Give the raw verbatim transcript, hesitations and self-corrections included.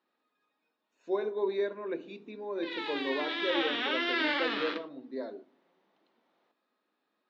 Fue el gobierno legítimo de Checoslovaquia durante la Segunda Guerra Mundial.